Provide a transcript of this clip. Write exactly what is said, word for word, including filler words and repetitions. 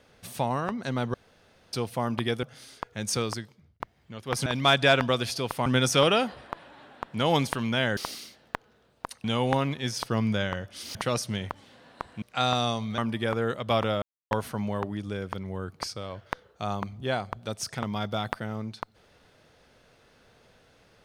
farm, and my brother still farm together. And so it was a Northwestern, and my dad and brother still farm in Minnesota. No one's from there. No one is from there. Trust me. Um, farm together about a hour from where we live and work. So, um, yeah, that's kind of my background.